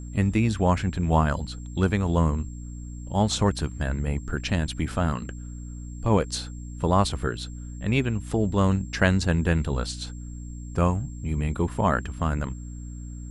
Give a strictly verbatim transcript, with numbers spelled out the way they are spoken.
In these Washington wilds, living alone, all sorts of men may perchance be found. Poets, philosophers, and even full-blown transcendentalists, though you may go far to find them.